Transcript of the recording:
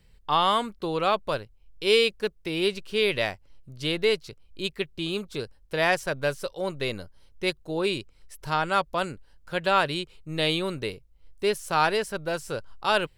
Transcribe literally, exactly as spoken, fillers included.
आमतौरा पर एह् इक तेज खेढ ऐ जेह्‌दे च इक टीम च त्रै सदस्य होंदे न ते कोई स्थानापन्न खढारी नेईं होंदे, ते सारे सदस्य हर